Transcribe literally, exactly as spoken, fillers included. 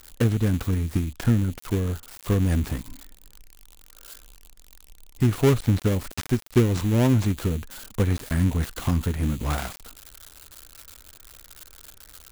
Evidently the turnips were fermenting. He forced himself to sit still as long as he could, but his anguish conquered him at last.